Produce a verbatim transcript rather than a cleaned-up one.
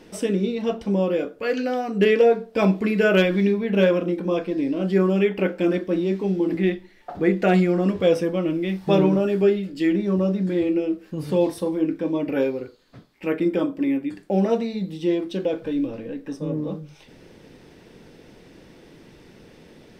ऐसे नहीं हथ मारिया पहला देख ला कंपनी का रेवन्यू भी ड्राइवर नहीं कमा के देना जे उन्होंने ट्रकों के पहिए घूमणगे बई तां ही उन्होंने पैसे बनणगे पर उन्होंने बई जिहड़ी उन्हों दी main source of income uh driver trucking कंपनियां दी उन्हों दी जेब च डाका ही मारिया एक हिसाब का।